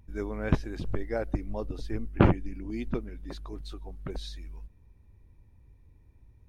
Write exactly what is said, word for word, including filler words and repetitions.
devono essere spiegati in modo semplice e diluito nel discorso complessivo.